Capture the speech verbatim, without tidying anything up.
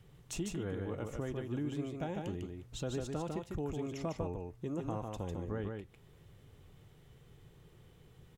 Tigre were afraid of losing badly, so they started causing trouble in the half-time break.